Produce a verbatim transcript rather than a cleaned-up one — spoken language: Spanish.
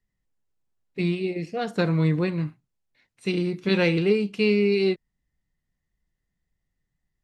Sí, eso va a estar muy bueno. Sí, pero ahí leí que